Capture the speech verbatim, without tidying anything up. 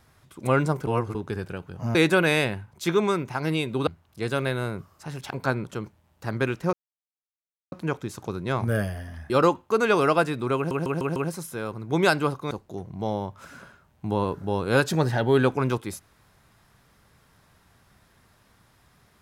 원 상태로 들어오게 되더라고요. 아. 예전에 지금은 당연히 노담 예전에는 사실 잠깐 좀 담배를 태웠던 적도 있었거든요. 네. 여러 끊으려고 여러 가지 노력을 해을 했었어요. 근데 몸이 안 좋아서 끊었고 뭐 뭐 뭐 여자친구한테 잘 보이려고 끊은 적도 있어.